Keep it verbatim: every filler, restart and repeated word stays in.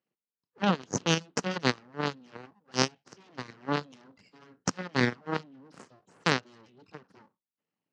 二氢天然蜗牛为天南蜗牛科天南蜗牛属下的一个种。